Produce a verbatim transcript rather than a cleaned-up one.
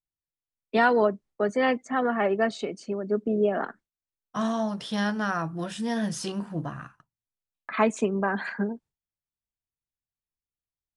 然后我我现在差不多还有一个学期我就毕业了，哦，天呐，博士念得很辛苦吧？还行吧。